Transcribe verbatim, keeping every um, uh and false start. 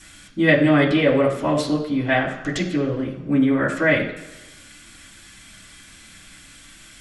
You have no idea what a false look you have, particularly when you are afraid.